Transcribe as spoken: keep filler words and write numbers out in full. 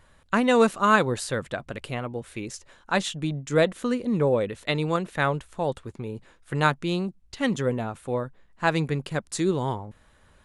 I know if I were served up at a cannibal feast, I should be dreadfully annoyed if anyone found fault with me for not being tender enough or having been kept too long.